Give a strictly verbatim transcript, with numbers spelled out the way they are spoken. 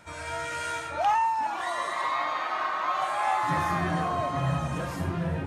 Yesterday, yesterday,